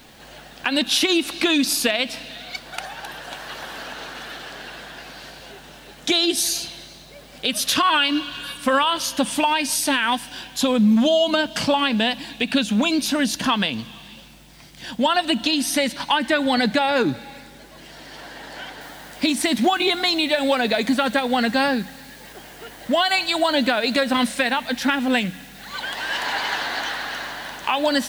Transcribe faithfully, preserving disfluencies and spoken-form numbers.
And the chief goose said, geese, it's time for us to fly south to a warmer climate because winter is coming. One of the geese says, I don't want to go. He says, what do you mean you don't want to go? Because I don't want to go. Why don't you want to go? He goes, I'm fed up of traveling. I want to